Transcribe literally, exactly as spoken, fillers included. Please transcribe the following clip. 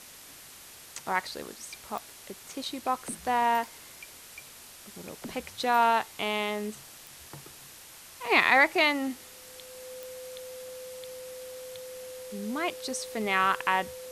Or actually, we'll just pop a tissue box there. A little picture. And yeah, I reckon we might just for now add